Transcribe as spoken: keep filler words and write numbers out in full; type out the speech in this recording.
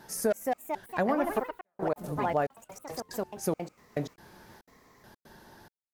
So, so, so I want to like, like so, so, and